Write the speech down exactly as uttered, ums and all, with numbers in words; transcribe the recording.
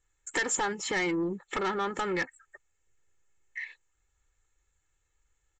Mister Sunshine, pernah nonton nggak?